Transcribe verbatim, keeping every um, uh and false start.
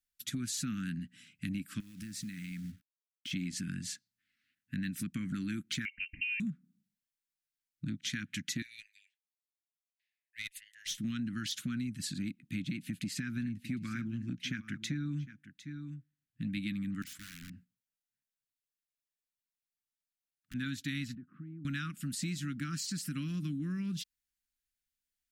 to a son, and he called his name Jesus. And then flip over to Luke chapter two. Luke chapter two. Read from verse one to verse twenty. This is eight, page eight fifty-seven in the Pew Bible. Luke chapter two. Chapter two. And beginning in verse one. In those days, a decree went out from Caesar Augustus that all the world